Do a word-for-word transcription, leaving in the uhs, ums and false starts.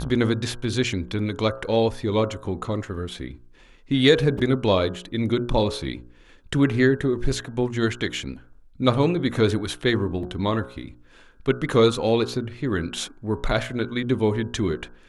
has been of a disposition to neglect all theological controversy, he yet had been obliged, in good policy, to adhere to episcopal jurisdiction, not only because it was favorable to monarchy, but because all its adherents were passionately devoted to it